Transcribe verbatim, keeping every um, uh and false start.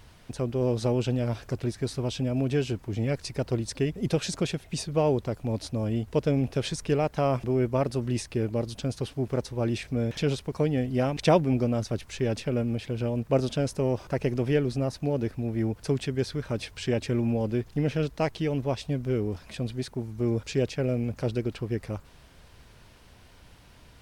co do założenia Katolickiego Stowarzyszenia Młodzieży, później Akcji Katolickiej i to wszystko się wpisywało tak mocno i potem te wszystkie lata były bardzo bliskie, bardzo często współpracowaliśmy. Myślę, że spokojnie ja chciałbym go nazwać przyjacielem. Myślę, że on bardzo często, tak jak do wielu z nas młodych mówił, co u Ciebie słychać, przyjacielu młody, i myślę, że taki on właśnie był. Ksiądz biskup był przyjacielem każdego człowieka.